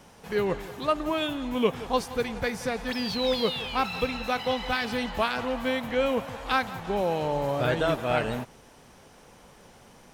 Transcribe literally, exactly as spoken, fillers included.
Lá no ângulo, aos trinta e sete de jogo, abrindo a contagem para o Mengão. Agora vai dar V A R, hein?